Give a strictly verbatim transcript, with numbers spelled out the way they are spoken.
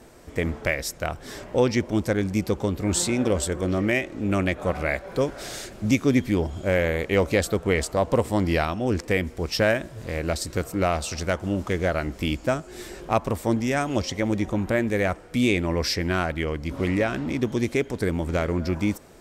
Tempesta. Oggi puntare il dito contro un singolo secondo me non è corretto. Dico di più eh, e ho chiesto questo, approfondiamo, il tempo c'è, eh, la, la società comunque è garantita, approfondiamo, cerchiamo di comprendere appieno lo scenario di quegli anni, dopodiché potremo dare un giudizio.